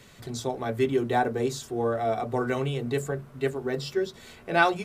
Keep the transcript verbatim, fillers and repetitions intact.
Consult my video database for uh, a Bordoni and different different registers, and I'll